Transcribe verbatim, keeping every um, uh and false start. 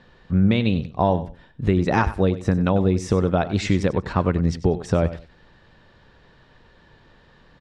many of these athletes and all these sort of uh, issues that were covered in this book. So